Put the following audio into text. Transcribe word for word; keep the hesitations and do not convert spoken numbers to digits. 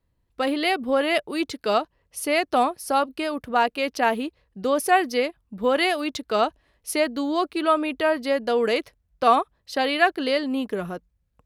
पहिले भोरे उठि कऽ से तँ सबकेँ उठबाके चाही दोसर जे भोरे उठि कऽ से दूओ किलोमीटर जे दौड़थि तँ शरीरक लेल नीक रहत।